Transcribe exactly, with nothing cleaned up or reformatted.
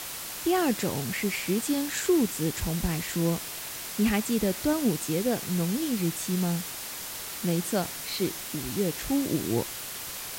第二种是时间数字崇拜说。你还记得端午节的农历日期吗？没错，是五月初五。